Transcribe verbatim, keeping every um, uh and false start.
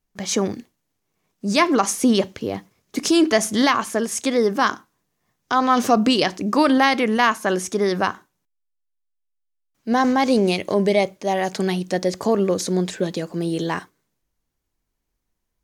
person. Jävla C P. Du kan inte ens läsa eller skriva. Analfabet. Gå och lär dig läsa eller skriva. Mamma ringer och berättar att hon har hittat ett kollo som hon tror att jag kommer gilla.